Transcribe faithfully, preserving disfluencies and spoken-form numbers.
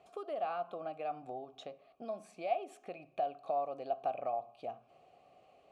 Foderato una gran voce: non si è iscritta al coro della parrocchia.